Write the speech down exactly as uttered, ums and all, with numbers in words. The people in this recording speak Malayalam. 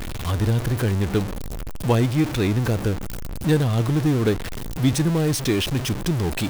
അതിരാത്രി കഴിഞ്ഞിട്ടും വൈകിയ ട്രെയിനും കാത്ത് ഞാൻ ആകുലതയോടെ വിജനമായ സ്റ്റേഷന് ചുറ്റും നോക്കി.